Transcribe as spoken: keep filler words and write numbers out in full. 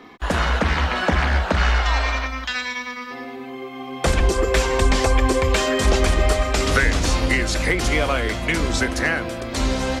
This is K T L A News at ten.